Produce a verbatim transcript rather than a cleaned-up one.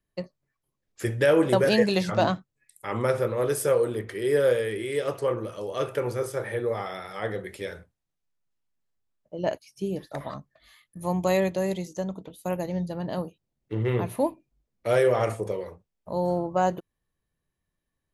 في الدولي طب بقى يعني انجلش عم. بقى. عامة اه لسه هقول لك ايه ايه اطول او اكتر مسلسل حلو ع- عجبك يعني. لا كتير طبعا. فامباير دايريز ده انا كنت بتفرج عليه من زمان قوي. مهم. عارفه. ايوه عارفه طبعا. وبعد